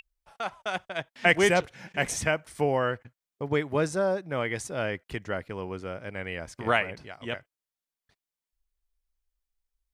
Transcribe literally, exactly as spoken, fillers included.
except Which, except for oh, wait, was uh no, I guess uh, Kid Dracula was a, an N E S game, right? right? Yeah. Okay. Yep.